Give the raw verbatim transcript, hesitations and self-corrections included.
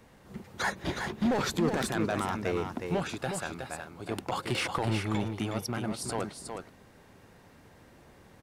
Most jut eszembe, Máté, most jut eszembe, hogy a Bakis community az már nem szólt.